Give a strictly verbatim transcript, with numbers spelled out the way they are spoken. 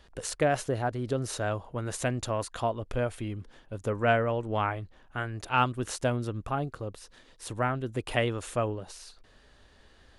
but scarcely had he done so when the centaurs caught the perfume of the rare old wine, and, armed with stones and pine clubs, surrounded the cave of Pholus.